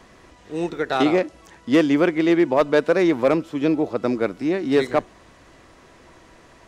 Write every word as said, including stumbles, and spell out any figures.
ऊंट कटारा, ठीक है। ये लीवर के लिए भी बहुत बेहतर है, ये वर्म सूजन को खत्म करती है। ये इसका